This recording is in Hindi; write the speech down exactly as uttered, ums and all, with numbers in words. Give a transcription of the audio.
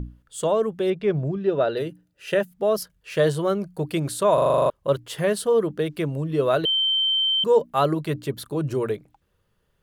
सौ रुपये के मूल्य वाले शेफ़बॉस शेज़वान कुकिंग सॉस और छः सौ रुपये के मूल्य वाले बिंगो आलू के चिप्स को जोड़ें।